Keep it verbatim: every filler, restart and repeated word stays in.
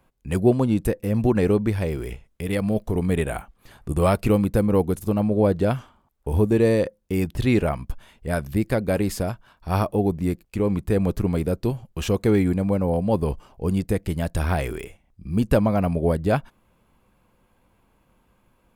nĩguo mũnyite Embu Nairobi Highway ĩrĩa mũkũrũmĩrĩra. Thutha wa kilomita mĩrongo ĩtatũ na mũgwanja, ũhũthĩre A three ramp ya Thika Garissa, haha ũgũthiĩ kilomita ĩmwe turuma ithatũ, ũcoke wĩyune mwena wa ũmotho ũnyite Kenyatta Highway. Mita magana mũgwanja